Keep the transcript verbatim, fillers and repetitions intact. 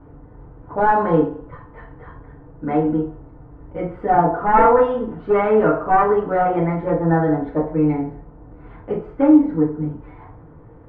Call me. Maybe. It's uh, Carly J or Carly Ray, and then she has another name. She's got three names. It stays with me.